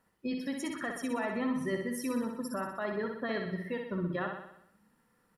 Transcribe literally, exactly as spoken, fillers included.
Yeṭṭef-itt-id Qasi Waɛli, zdat-s yiwen ufus ɣef wayeḍ, tayeḍ deffir temgerḍt.